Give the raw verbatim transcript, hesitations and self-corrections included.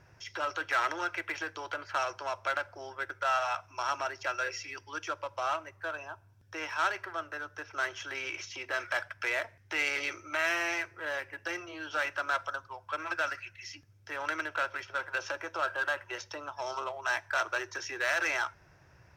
ਗੱਲ ਤੋਂ ਜਾਣੂ ਆ ਕਿ ਪਿਛਲੇ ਦੋ ਤਿੰਨ ਸਾਲ ਤੋਂ ਆਪਾਂ ਜਿਹੜਾ ਕੋਵਿਡ ਦਾ ਮਹਾਮਾਰੀ ਚੱਲ ਰਹੀ ਸੀ ਉਹਦੇ ਚੋਂ ਆਪਾਂ ਬਾਹਰ ਨਿਕਲ ਰਹੇ ਹਾਂ ਤੇ ਹਰ ਇੱਕ ਬੰਦੇ ਦੇ ਉੱਤੇ ਫਾਈਨੈਂਸ਼ਲੀ ਇਸ ਚੀਜ਼ ਦਾ ਇੰਪੈਕਟ ਪਿਆ। ਤੇ ਮੈਂ ਜਿੱਦਾਂ ਹੀ ਨਿਊਜ਼ ਆਈ ਤਾਂ ਮੈਂ ਆਪਣੇ ਬ੍ਰੋਕਰ ਨਾਲ ਗੱਲ ਕੀਤੀ ਸੀ ਤੇ ਉਹਨੇ ਮੈਨੂੰ ਕੈਲਕੂਲੇਸ਼ਨ ਕਰਕੇ ਦੱਸਿਆ ਕਿ ਤੁਹਾਡਾ ਜਿਹੜਾ ਐਗਜ਼ਿਸਟਿੰਗ ਹੋਮ ਲੋਨ ਹੈ, ਘਰ ਦਾ ਜਿੱਥੇ ਅਸੀਂ ਰਹਿ ਰਹੇ ਹਾਂ,